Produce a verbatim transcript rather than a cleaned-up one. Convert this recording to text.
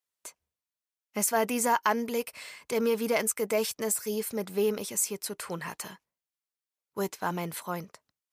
Es war dieser Anblick, der mir wieder ins Gedächtnis rief, mit wem ich es hier zu tun hatte. Whit war mein Freund.